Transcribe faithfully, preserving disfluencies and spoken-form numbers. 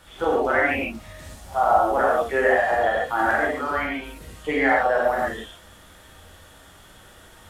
still learning uh, what I was good at at that time. I didn't really figure out that I wanted to